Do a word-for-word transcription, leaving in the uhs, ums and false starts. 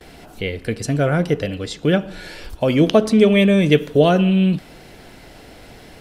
예, 그렇게 생각을 하게 되는 것이고요. 어, 요 같은 경우에는 이제 보안